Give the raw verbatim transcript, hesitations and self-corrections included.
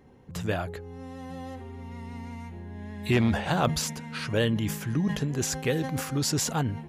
Werk. Im Herbst schwellen die Fluten des gelben Flusses an.